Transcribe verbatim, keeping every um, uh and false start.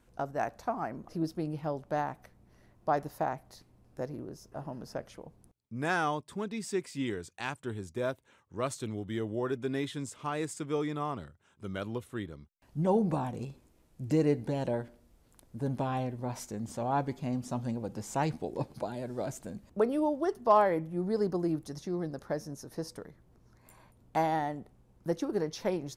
of that time. He was being held back by the fact that he was a homosexual. Now, twenty-six years after his death, Rustin will be awarded the nation's highest civilian honor, the Medal of Freedom. Nobody did it better than Bayard Rustin, so I became something of a disciple of Bayard Rustin. When you were with Bayard, you really believed that you were in the presence of history and that you were going to change